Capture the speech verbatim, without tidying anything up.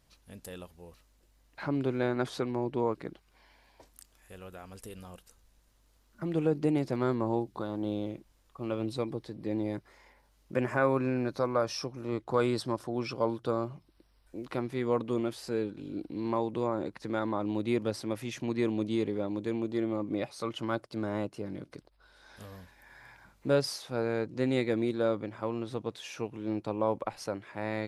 انت ايه الاخبار؟ الحمد لله، نفس الموضوع كده. حلو، ده عملت ايه النهارده؟ الحمد لله الدنيا تمام اهو، ك- يعني كنا بنظبط الدنيا، بنحاول نطلع الشغل كويس ما فيهوش غلطة. كان في برضو نفس الموضوع، اجتماع مع المدير، بس ما فيش مدير مديري بقى، مدير مديري ما بيحصلش معاه اجتماعات يعني وكده. اه. بس فالدنيا جميلة، بنحاول نظبط الشغل نطلعه بأحسن حال.